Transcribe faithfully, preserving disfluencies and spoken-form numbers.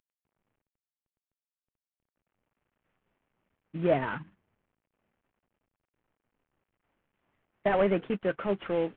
Yeah. That way they keep their cultural